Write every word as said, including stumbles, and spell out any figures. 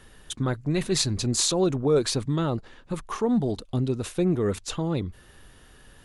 Magnificent and solid works of man have crumbled under the finger of time.